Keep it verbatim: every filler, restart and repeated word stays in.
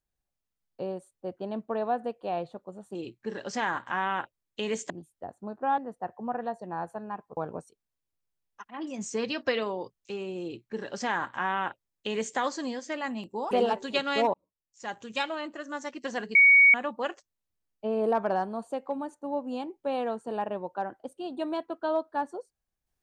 este, tienen pruebas de que ha hecho cosas así. O sea, ah, eres muy probable de estar como relacionadas al narco o algo así. Ay, ¿en serio? Pero, eh, o sea, ah, ¿el Estados Unidos se la negó? Se la tú ya no o sea, tú ya no entras más aquí, pero se la quitó en el aeropuerto. Eh, la verdad no sé cómo estuvo bien, pero se la revocaron. Es que yo me ha tocado casos